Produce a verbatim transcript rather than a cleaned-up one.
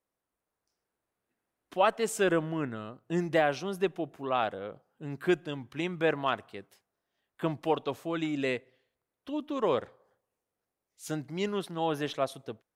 poate să rămână îndeajuns de populară încât în plin bear market, când portofoliile tuturor sunt minus nouăzeci la sută,